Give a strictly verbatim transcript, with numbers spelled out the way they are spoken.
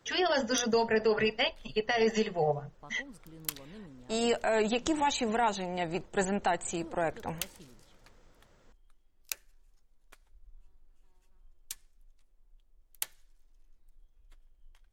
Чую вас дуже добре, добрий день, вітаю зі Львова. І е, які ваші враження від презентації проекту?